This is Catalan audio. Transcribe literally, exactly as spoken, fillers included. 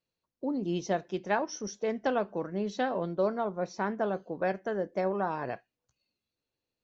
Un llis arquitrau sustenta la cornisa on dóna el vessant de la coberta de teula àrab.